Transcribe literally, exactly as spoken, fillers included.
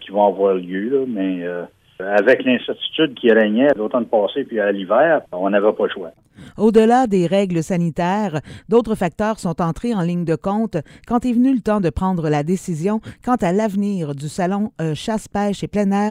qui vont avoir lieu, là, mais euh, avec l'incertitude qui régnait l'automne passé puis à l'hiver, on n'avait pas le choix. Au-delà des règles sanitaires, d'autres facteurs sont entrés en ligne de compte quand est venu le temps de prendre la décision quant à l'avenir du salon euh, chasse-pêche et plein air